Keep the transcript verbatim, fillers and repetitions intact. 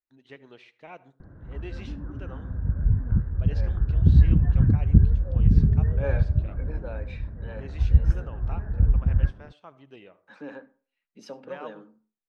diagnosticado, é, não existe multa não. Parece é. que, é um, que é um selo, que é um carimbo que te põe assim, acabou é, isso aqui, ó. É verdade. É, não existe multa é. não, tá? Você vai tomar remédio pra sua vida aí, ó. Isso é um problema. É algo,